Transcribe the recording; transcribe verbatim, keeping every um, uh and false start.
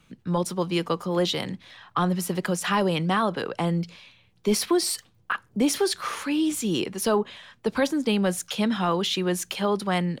multiple vehicle collision on the Pacific Coast Highway in Malibu. And this was this was crazy. So the person's name was Kim Ho. She was killed when